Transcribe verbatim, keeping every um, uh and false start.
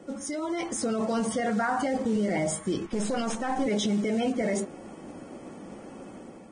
In costruzione sono conservati alcuni resti che sono stati recentemente restaurati.